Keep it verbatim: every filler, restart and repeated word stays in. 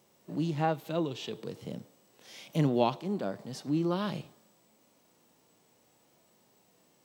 we have fellowship with him, and walk in darkness, we lie.